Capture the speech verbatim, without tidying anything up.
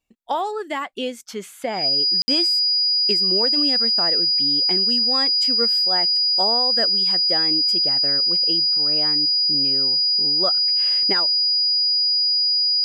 All of that is to say, this is more than we ever thought it would be, and we want to reflect all that we have done together with a brand new look. Now,